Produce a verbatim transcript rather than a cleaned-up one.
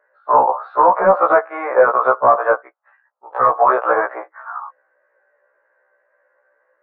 तो सुबह क्या सोचा कि तुझसे बात हो जाती, थोड़ा बोरियत लग रही थी।